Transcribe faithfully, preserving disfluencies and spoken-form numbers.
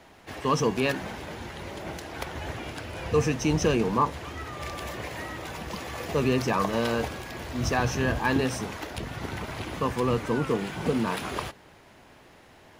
左手边都是金色泳帽。特别讲的以下是 Ines 克服了种种困难，